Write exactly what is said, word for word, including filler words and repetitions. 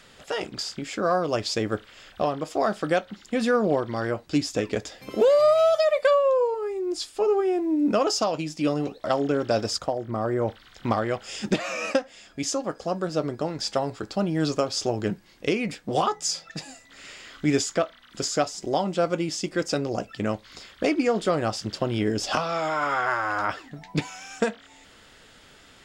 Thanks, you sure are a lifesaver. Oh, and before I forget, here's your reward, Mario. Please take it. Woo, there it goes! For the win! Notice how he's the only elder that is called Mario. Mario. We Silver Clubbers have been going strong for twenty years with our slogan. Age? What? We discuss, discuss longevity, secrets, and the like, you know. Maybe you'll join us in twenty years. Ha!